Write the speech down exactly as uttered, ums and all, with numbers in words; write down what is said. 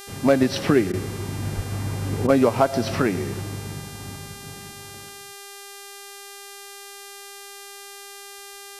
when it's free, when your heart is free.